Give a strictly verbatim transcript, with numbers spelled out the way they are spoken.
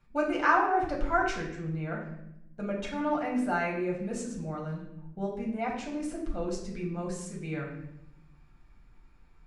When the hour of departure drew near, the maternal anxiety of Missus Morland will be naturally supposed to be most severe.